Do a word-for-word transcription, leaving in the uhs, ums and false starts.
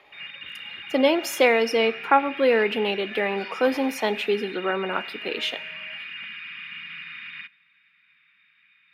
The name Ceresay probably originated during the closing centuries of the Roman occupation.